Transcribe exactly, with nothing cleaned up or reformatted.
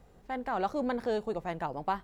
แฟนเก่าแล้วคือมันเคยคุยกับแฟนเก่าบ้างปะ